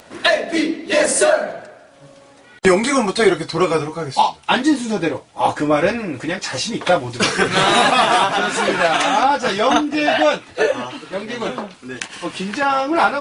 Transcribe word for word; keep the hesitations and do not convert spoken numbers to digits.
에이피 yes sir. 연기관부터 이렇게 돌아가도록 하겠습니다. 아, 앉은 순서대로. 아, 그 말은 그냥 자신 있다 모두가. 좋습니다. 자, 영재군. 아, 영재군. 네. 어, 긴장을 안 하고.